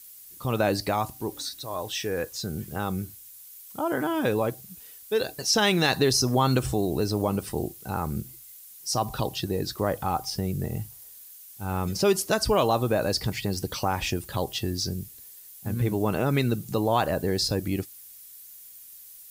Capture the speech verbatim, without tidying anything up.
kind of those Garth Brooks style shirts, and um, I don't know, like. But saying that, there's a wonderful, there's a wonderful um, subculture there. There's a great art scene there. Um, so it's that's what I love about those country towns, the clash of cultures, and and mm. people want. I mean, the the light out there is so beautiful.